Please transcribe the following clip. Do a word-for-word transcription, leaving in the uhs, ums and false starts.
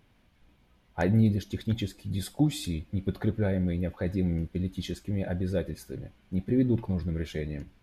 Одни лишь технические дискуссии, не подкрепляемые необходимыми политическими обязательствами, не приведут к нужным решениям.